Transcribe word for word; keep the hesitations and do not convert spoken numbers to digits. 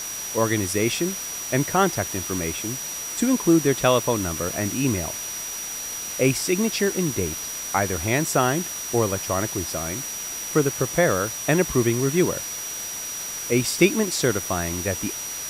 organization, and contact information to include their telephone number and email. A signature and date, either hand-signed or electronically signed, for the preparer and approving reviewer. A statement certifying that the